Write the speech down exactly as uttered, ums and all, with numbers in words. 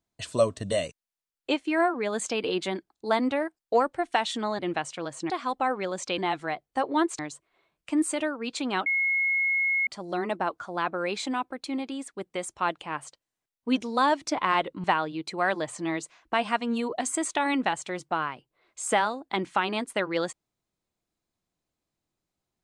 flow today. If you're a real estate agent, lender, or professional investor listener to help our real estate in Everett that wants to consider reaching out to learn about collaboration opportunities with this podcast. We'd love to add value to our listeners by having you assist our investors buy, sell, and finance their real estate.